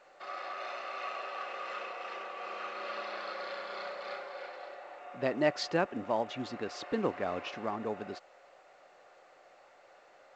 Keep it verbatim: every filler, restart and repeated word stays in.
That next step involves using a spindle gouge to round over the